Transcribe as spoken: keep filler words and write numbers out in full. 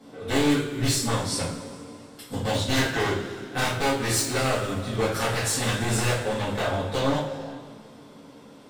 de l'islam. On pense bien qu'un peuple esclave qui doit traverser un désert pendant quarante ans,